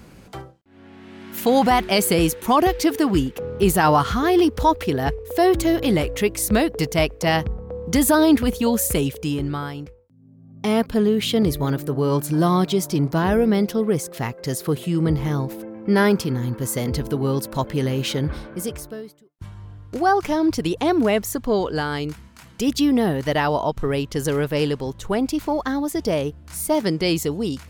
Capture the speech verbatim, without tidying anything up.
Forbat S A's product of the week is our highly popular photoelectric smoke detector, designed with your safety in mind. Air pollution is one of the world's largest environmental risk factors for human health. ninety-nine percent of the world's population is exposed to... Welcome to the M-Web support line. Did you know that our operators are available twenty-four hours a day, seven days a week